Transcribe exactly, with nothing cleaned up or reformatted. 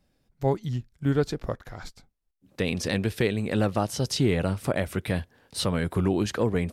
hvor I lytter til podcast. Dagens anbefaling er Lavazza Tierra for Africa, som er økologisk og rainforest